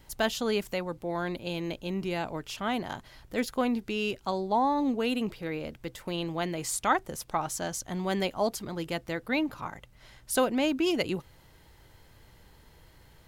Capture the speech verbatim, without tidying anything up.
especially if they were born in India or China, there's going to be a long waiting period between when they start this process and when they ultimately get their green card. So it may be that you